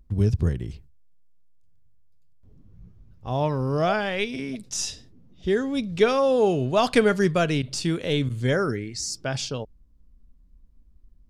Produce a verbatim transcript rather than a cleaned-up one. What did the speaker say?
with Brady. All right, here we go. Welcome everybody to a very special